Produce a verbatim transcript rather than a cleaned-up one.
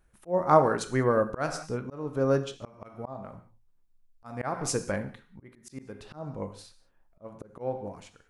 four hours we were abreast the little village of Aguano. On the opposite bank, we could see the tambos of the gold washers.